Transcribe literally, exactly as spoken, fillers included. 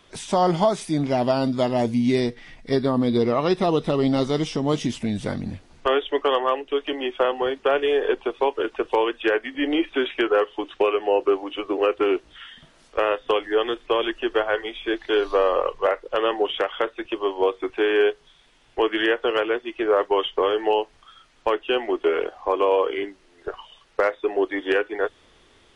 سالهاست این روند و رویه ادامه داره. آقای طباطبایی نظر شما چیست تو این زمینه؟ خواهش میکنم. همونطور که میفرمایید بله این اتفاق اتفاق جدیدی نیستش که در فوتبال ما به وجود اومده و سالیان ساله که به همین شکل و قطعا مشخصه که به واسطه مدیریت غلطی که در باشگاه ما حاکم بوده. حالا این بحث مدیریت این است